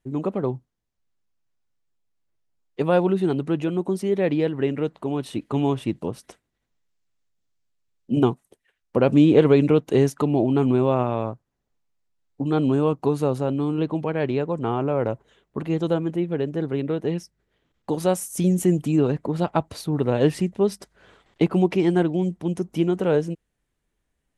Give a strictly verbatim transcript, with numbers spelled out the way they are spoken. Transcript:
Nunca paró. Eh, Va evolucionando, pero yo no consideraría el brain rot como, shi- como shitpost. No. Para mí el brain rot es como una nueva, una nueva cosa, o sea, no le compararía con nada, la verdad, porque es totalmente diferente. El brain rot es cosas sin sentido, es cosa absurda. El shitpost es como que en algún punto tiene otra vez.